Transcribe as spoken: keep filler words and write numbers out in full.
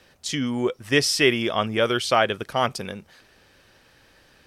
to this city on the other side of the continent.